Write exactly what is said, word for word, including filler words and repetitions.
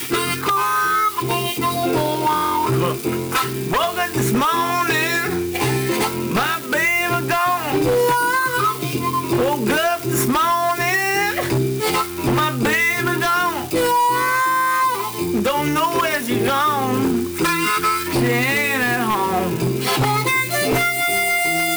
Woke up this morning, my baby gone. Woke up this morning, my baby gone. Don't know where she gone. She ain't at home.